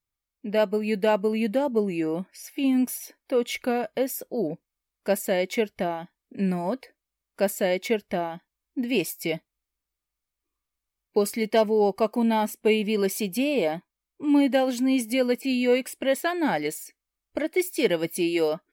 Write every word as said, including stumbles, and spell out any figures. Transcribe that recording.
дабл ю дабл ю дабл ю точка сфинкс точка эс у, косая черта, нот, косая черта, двести. После того, как у нас появилась идея, мы должны сделать ее экспресс-анализ, протестировать ее,